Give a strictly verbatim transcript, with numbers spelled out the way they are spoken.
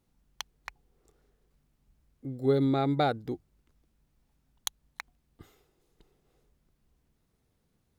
Guemambatu